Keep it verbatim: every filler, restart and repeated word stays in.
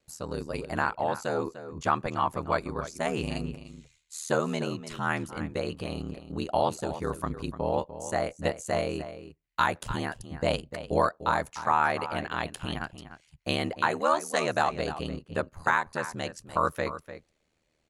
Absolutely. And I also, jumping off of what you were saying, so many times in baking, we also hear from people say that say, I can't bake, or I've tried and I can't. And I will say about baking, the practice makes perfect.